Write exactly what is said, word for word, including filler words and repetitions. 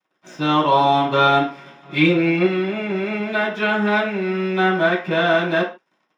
سرابا إن جهنم كانت